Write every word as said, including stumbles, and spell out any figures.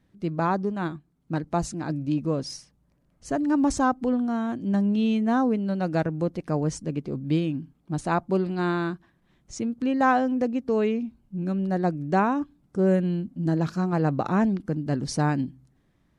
tibado na, malpas nga agdigos. San nga masapul nga nangina wenno nagarbo ti kawas dagiti ubing. Masapul nga simple laeng dagitoy ngem nalagda ken nalaka nga labaan ken dalusan.